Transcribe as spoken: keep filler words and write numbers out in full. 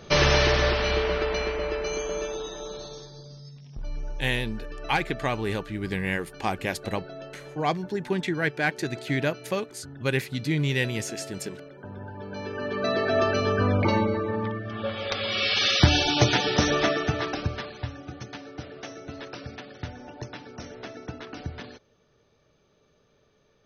And I could probably help you with your narrative podcast, but I'll probably point you right back to the queued up folks. But if you do need any assistance in